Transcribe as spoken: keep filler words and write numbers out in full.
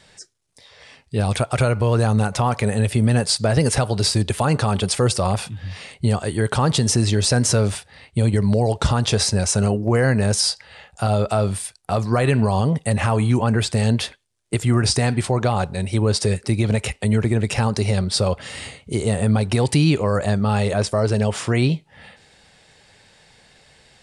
Yeah, I'll try, I'll try to boil down that talk in, in a few minutes, but I think it's helpful just to define conscience first off. Mm-hmm. You know, your conscience is your sense of, you know, your moral consciousness and awareness of, of, of right and wrong, and how you understand if you were to stand before God and he was to, to give an account, and you were to give an account to him. So am I guilty, or am I, as far as I know, free?